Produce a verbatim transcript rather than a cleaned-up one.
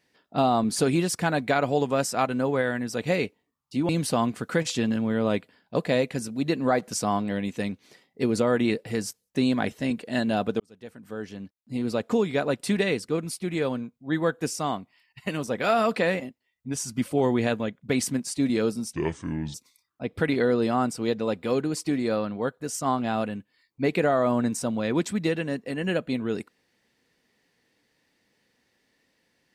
Um, so he just kind of got a hold of us out of nowhere and he was like, hey, do you want a theme song for Christian? And we were like, okay, because we didn't write the song or anything. It was already his theme, I think, and uh, but there was a different version. He was like, cool, you got like two days. Go to the studio and rework this song. And I was like, oh, okay. And this is before we had like basement studios and stuff. It was like pretty early on. So we had to like go to a studio and work this song out and make it our own in some way, which we did, and it, it ended up being really cool.